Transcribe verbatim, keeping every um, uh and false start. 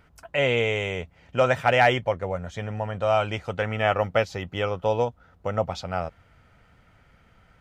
eh, lo dejaré ahí porque, bueno, si en un momento dado el disco termina de romperse y pierdo todo, pues no pasa nada.